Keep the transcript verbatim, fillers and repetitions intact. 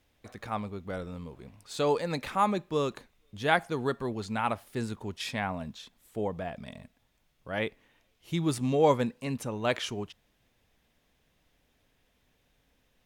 the comic book better than the movie. So in the comic book, Jack the Ripper was not a physical challenge for Batman, right? He was more of an intellectual